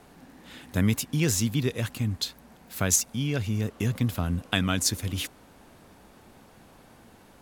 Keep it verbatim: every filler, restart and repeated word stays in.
damit ihr sie wieder erkennt, falls ihr hier irgendwann einmal zufällig